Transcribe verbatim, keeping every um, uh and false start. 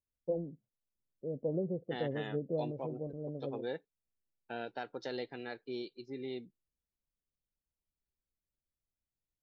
কম problem face করতে হ্যাঁ হবে হ্যাঁ, যেহেতু কম আমরা সব প্রবলেম ফেস অনলাইনে করতে করবো। হবে। আহ, তারপর চাইলে এখানে আর কি ইজিলি